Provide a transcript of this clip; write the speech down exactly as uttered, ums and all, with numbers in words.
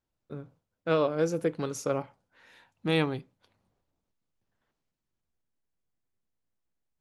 اه اه، عايزة تكمل الصراحة. مية مية.